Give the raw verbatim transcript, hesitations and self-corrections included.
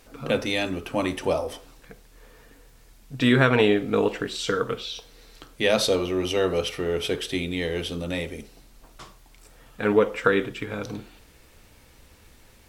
at the end of twenty twelve. Okay. Do you have any military service? Yes, I was a reservist for sixteen years in the Navy. And what trade did you have in?